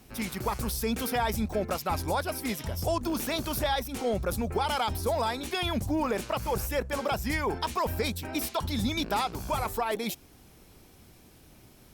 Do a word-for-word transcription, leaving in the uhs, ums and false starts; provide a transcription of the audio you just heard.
de quatrocentos reais em compras nas lojas físicas ou duzentos reais em compras no Guararapes Online, ganhe um cooler pra torcer pelo Brasil. Aproveite, estoque limitado. Guara Friday.